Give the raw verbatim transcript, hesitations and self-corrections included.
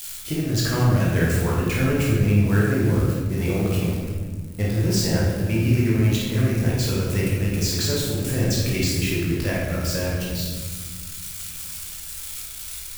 He and his comrade, therefore, determined to remain where they were in the Old Kingdom, and to this end immediately arranged everything so that they could make a successful defense in case they should be attacked by the savages.